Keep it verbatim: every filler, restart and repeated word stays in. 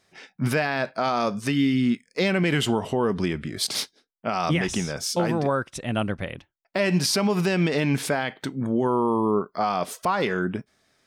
that uh, the animators were horribly abused uh, yes, making this. Overworked I, and underpaid. And some of them, in fact, were uh, fired